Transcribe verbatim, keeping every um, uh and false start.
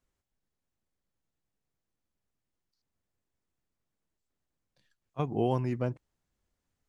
Abi o anıyı ben